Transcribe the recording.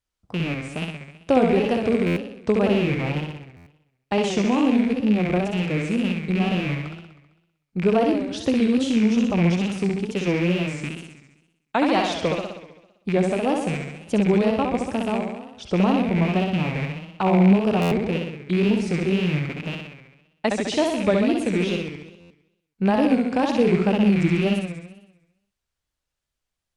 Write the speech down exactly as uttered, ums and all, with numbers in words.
Куница, то обед готовили, то варили варят. А еще мама любит меня брать в магазин и на рынок. Говорит, что ей очень нужен помощник сумки тяжелые носить. А я что? Я согласен, тем более папа сказал, что маме помогать надо, а он много работает, и ему все время некогда. А сейчас в больнице лежит. На рынок каждые выходные деревенские.